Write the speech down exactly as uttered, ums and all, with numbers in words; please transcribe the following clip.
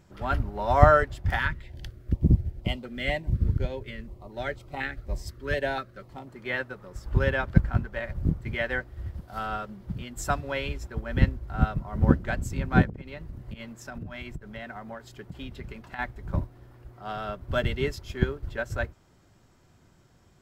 one large pack, and the men will go in a large pack. They'll split up, they'll come together, they'll split up, they'll come to together. Um, in some ways, the women um, are more gutsy, in my opinion. In some ways, the men are more strategic and tactical. Uh, but it is true, just like